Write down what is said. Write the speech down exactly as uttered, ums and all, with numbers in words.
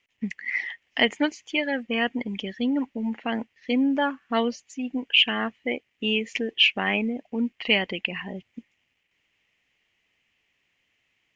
Als Nutztiere werden in geringem Umfang Rinder, Hausziegen, Schafe, Esel, Schweine und Pferde gehalten.